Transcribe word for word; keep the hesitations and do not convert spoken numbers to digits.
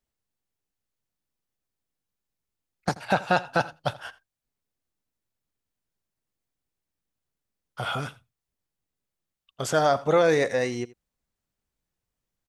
Ajá. O sea, prueba de ahí.